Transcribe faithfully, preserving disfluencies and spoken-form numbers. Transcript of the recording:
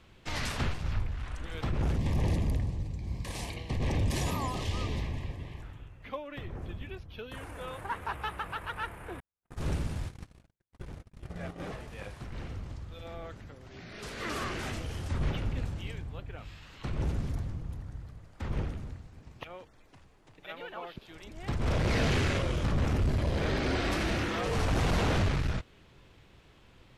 Good. Cody, did you just kill yourself? You definitely did. Oh, Cody. He's confused, look at him. Nope. Is anyone else shooting him?